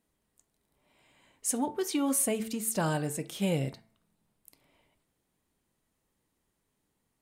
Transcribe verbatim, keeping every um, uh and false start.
So what was your safety style as a kid?